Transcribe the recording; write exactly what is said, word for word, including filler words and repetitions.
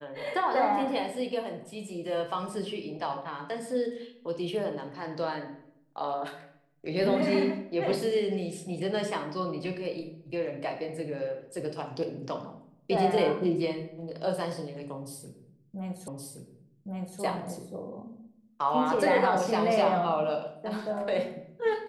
这好像听起来是一个很积极的方式去引导他，但是我的确很难判断，呃，有些东西也不是你你真的想做，你就可以一个人改变这个这个团队，你懂吗？毕竟这也是一间二三十年的公司，没错，没错，这样子。好啊，这个让我想想好了，对。